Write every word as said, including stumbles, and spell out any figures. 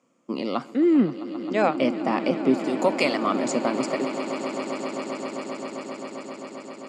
Mm, joo. Että, että pystyy kokeilemaan myös jotain, koska